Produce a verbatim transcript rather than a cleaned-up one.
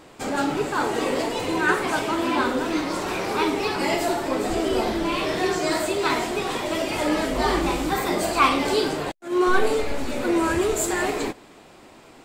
Good morning, good morning, sir.